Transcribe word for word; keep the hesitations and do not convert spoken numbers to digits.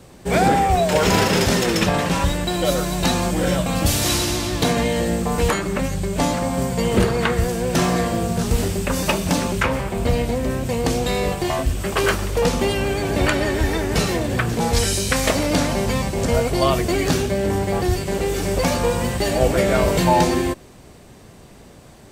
That's a lot of gear. All made out of poly.